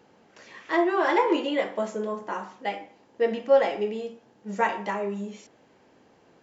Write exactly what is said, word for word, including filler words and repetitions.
I don't know I like reading like personal stuff like when people like maybe write diaries